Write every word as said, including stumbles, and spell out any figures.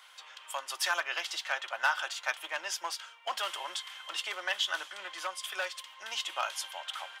Von sozialer Gerechtigkeit über Nachhaltigkeit, Veganismus und, und, und. Und ich gebe Menschen eine Bühne, die sonst vielleicht nicht überall zu Wort kommen.